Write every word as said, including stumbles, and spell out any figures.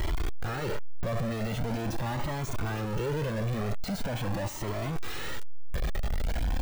Alright, welcome to the Digital Dudes Podcast. I'm David and I'm here with two special guests today.